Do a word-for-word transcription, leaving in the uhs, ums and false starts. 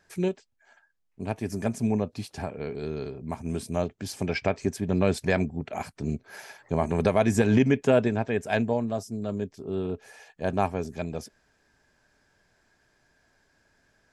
geöffnet und hat jetzt einen ganzen Monat dicht äh, machen müssen, halt, bis von der Stadt jetzt wieder ein neues Lärmgutachten gemacht wird. Da war dieser Limiter, den hat er jetzt einbauen lassen, damit äh, er nachweisen kann, dass